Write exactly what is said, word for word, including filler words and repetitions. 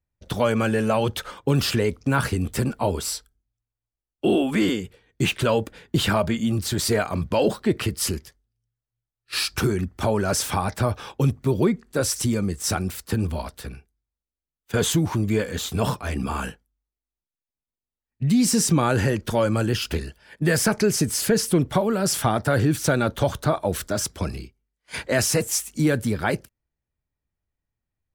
Träumerle laut und schlägt nach hinten aus. »Oh weh, ich glaub, ich habe ihn zu sehr am Bauch gekitzelt«, stöhnt Paulas Vater und beruhigt das Tier mit sanften Worten. »Versuchen wir es noch einmal.« Dieses Mal hält Träumerle still. Der Sattel sitzt fest und Paulas Vater hilft seiner Tochter auf das Pony. Er setzt ihr die Reit